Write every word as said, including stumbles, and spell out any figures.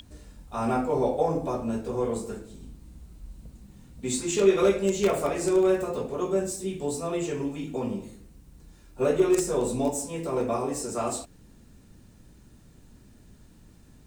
A na koho on padne, toho rozdrtí. Když slyšeli velekněží a farizeové tato podobenství, poznali, že mluví o nich. Hleděli se ho zmocnit, ale báli se zástupů.